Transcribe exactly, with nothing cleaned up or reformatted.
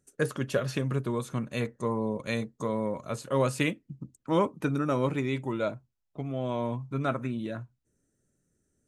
escuchar siempre tu voz con eco, eco, as- algo así. O tener una voz ridícula, como de una ardilla.